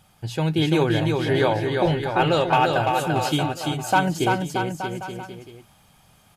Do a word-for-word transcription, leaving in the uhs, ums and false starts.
兄弟六人只有共谈乐吧等父亲、桑杰。